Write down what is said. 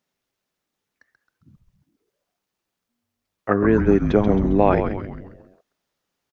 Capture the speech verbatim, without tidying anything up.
I really don't like